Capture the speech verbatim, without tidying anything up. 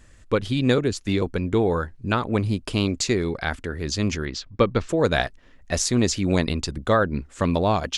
But he noticed the open door not when he came to after his injuries, but before that, as soon as he went into the garden from the lodge.